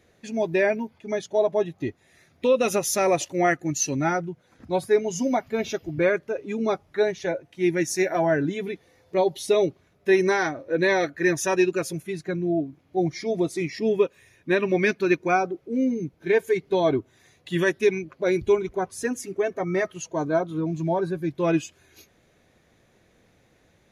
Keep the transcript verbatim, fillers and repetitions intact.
moderno que uma escola pode ter. Todas as salas com ar-condicionado, nós temos uma cancha coberta e uma cancha que vai ser ao ar livre, para a opção treinar, né, a criançada, a educação física no, com chuva, sem chuva, né, no momento adequado. Um refeitório que vai ter em torno de quatrocentos e cinquenta metros quadrados, é um dos maiores refeitórios